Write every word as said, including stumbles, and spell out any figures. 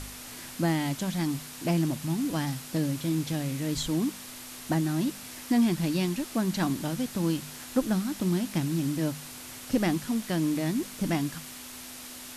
và cho rằng đây là một món quà từ trên trời rơi xuống. Bà nói, ngân hàng thời gian rất quan trọng đối với tôi. Lúc đó tôi mới cảm nhận được, khi bạn không cần đến thì bạn không